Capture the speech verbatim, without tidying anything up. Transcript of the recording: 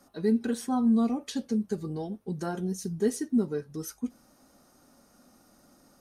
Він прислав нарочитим тивном ударницю десять нових блискучих